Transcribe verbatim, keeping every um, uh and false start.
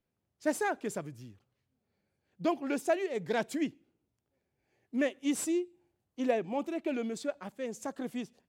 C'est ça que ça veut dire. Donc le salut est gratuit. Mais ici, il a montré que le monsieur a fait un sacrifice.